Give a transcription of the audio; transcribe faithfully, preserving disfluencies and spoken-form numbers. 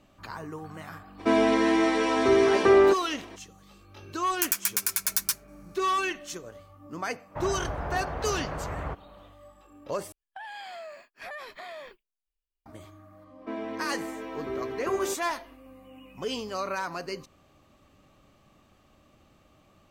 ca lumea. Numai dulciuri, dulciuri, dulciuri, numai turtă dulce. O să... Azi un toc de ușă, mâine o ramă de...